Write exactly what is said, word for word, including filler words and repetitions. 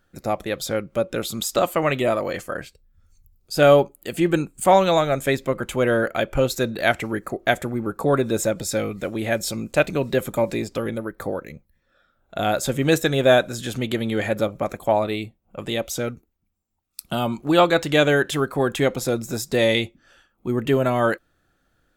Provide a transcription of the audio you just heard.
at the top of the episode, but there's some stuff I want to get out of the way first. So if you've been following along on Facebook or Twitter, I posted after rec- after we recorded this episode that we had some technical difficulties during the recording. Uh, so if you missed any of that, this is just me giving you a heads up about the quality of the episode. Um, we all got together to record two episodes this day. We were doing our